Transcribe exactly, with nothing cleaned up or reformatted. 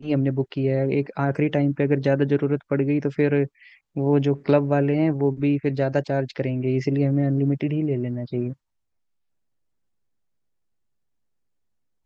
ही हमने बुक किया है। एक आखिरी टाइम पे अगर ज्यादा जरूरत पड़ गई तो फिर वो जो क्लब वाले हैं वो भी फिर ज्यादा चार्ज करेंगे, इसलिए हमें अनलिमिटेड ही ले लेना चाहिए।